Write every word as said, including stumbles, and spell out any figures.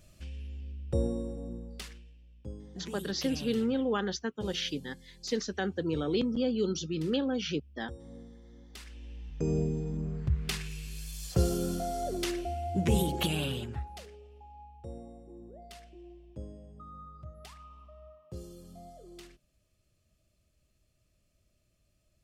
Uns quatre-cents vint mil ho han estat a la Xina, cent setanta mil a l'Índia i uns vint mil a Egipte. Big Game.